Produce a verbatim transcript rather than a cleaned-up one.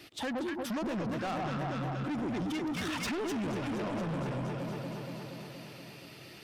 잘 둘러댄 겁니다. 그리고 이게 가장 중요해요.